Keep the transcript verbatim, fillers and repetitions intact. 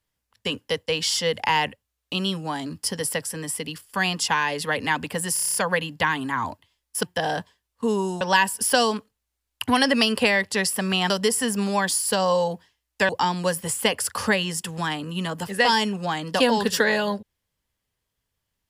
think that they should add anyone to the Sex and the City franchise right now because it's already dying out. So the who last so one of the main characters, Samantha. So this is more so the um was the sex crazy one, you know, the is fun one, the Kim Cattrall.